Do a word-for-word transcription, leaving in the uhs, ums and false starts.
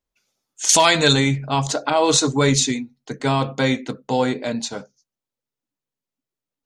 Finally, after hours of waiting, the guard bade the boy enter.